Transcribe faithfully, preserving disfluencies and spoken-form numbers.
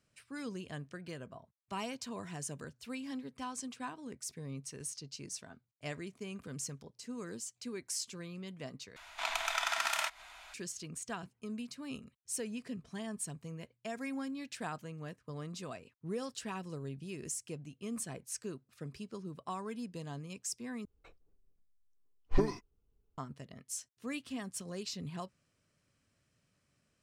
Truly unforgettable. Viator has over three hundred thousand travel experiences to choose from. Everything from simple tours to extreme adventure. Interesting stuff in between. So you can plan something that everyone you're traveling with will enjoy. Real traveler reviews give the inside scoop from people who've already been on the experience. Confidence. Free cancellation help.